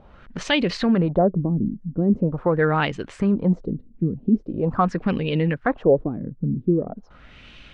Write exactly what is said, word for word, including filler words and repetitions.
The sight of so many dark bodies glancing before their eyes at the same instant drew a hasty and consequently an ineffectual fire from the Hurons.